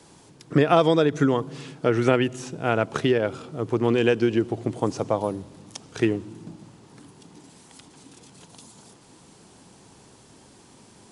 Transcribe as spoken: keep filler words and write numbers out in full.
Mais avant d'aller plus loin, je vous invite à la prière pour demander l'aide de Dieu pour comprendre sa parole. Prions.